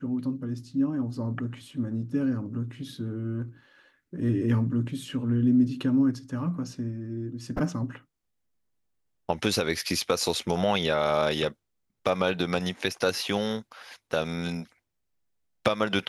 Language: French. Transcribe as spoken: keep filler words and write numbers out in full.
sur autant de Palestiniens et en faisant un blocus humanitaire et un blocus, euh, et, et un blocus sur le- les médicaments, et cetera, quoi. C'est, c'est pas simple. En plus, avec ce qui se passe en ce moment, il y a, il y a pas mal de manifestations, t'as hum, pas mal de